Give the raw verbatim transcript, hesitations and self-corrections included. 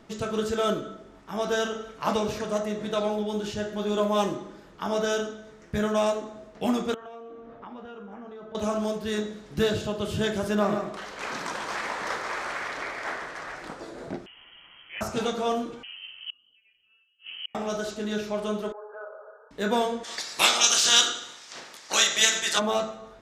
চেষ্টা করেছিলেন আমাদের আদর্শ জাতির পিতা বঙ্গবন্ধু শেখ মুজিবুর রহমান, আমাদের প্রেরণার অনুপ্রেরণা আমাদের মাননীয় প্রধানমন্ত্রী দেশরত শেখ হাসিনা। আজকে যখন বাংলাদেশকে নিয়ে ষড়যন্ত্র এবং বাংলাদেশের ওই বিএনপি জামাত